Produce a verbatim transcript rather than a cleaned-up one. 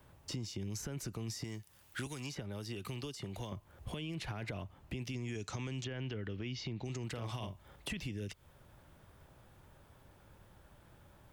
进行三次更新。如果你想了解更多情况，欢迎查找并订阅 Common Gender 的微信公众账号。具体的